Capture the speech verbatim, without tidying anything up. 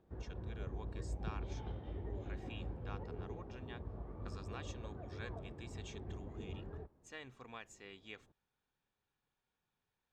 чотири роки старша. У графі «Дата народження» зазначено уже дві тисячі другий рік. Ця інформація є в